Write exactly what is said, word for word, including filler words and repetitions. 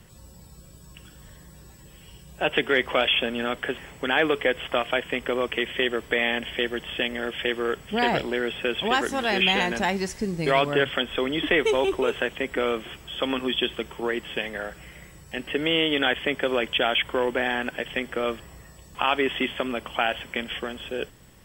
That's a great question, you know, because when I look at stuff, I think of, okay, favorite band, favorite singer, favorite right. favorite lyricist, well, favorite that's what musician. I meant. I just couldn't think of They're all word. different. So when you say vocalist, I think of someone who's just a great singer. And to me, you know, I think of like Josh Groban. I think of obviously some of the classic influences